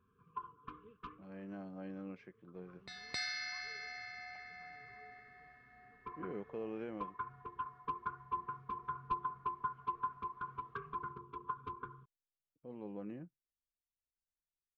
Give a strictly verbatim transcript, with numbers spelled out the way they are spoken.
Aynen aynen o şekildeydi. Yok o kadar da diyemedim. Allah Allah niye?